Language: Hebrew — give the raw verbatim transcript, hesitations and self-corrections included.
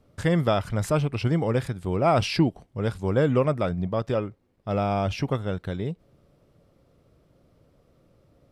וההכנסה של התושבים הולכת ועולה, השוק הולך ועולה, לא נדל"ן, דיברתי על, על השוק הכלכלי.